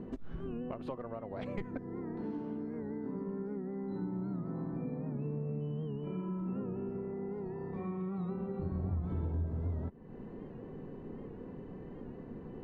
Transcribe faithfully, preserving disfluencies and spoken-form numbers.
I'm still gonna run away.